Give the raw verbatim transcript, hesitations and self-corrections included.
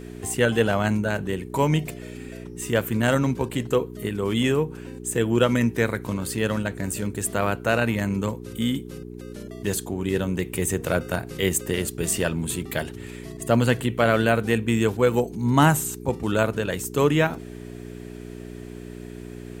especial de la banda del cómic. Si afinaron un poquito el oído, seguramente reconocieron la canción que estaba tarareando y descubrieron de qué se trata este especial musical. Estamos aquí para hablar del videojuego más popular de la historia,